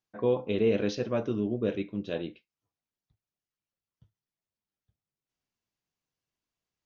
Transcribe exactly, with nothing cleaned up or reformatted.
ere erreserbatu dugu berrikuntzarik.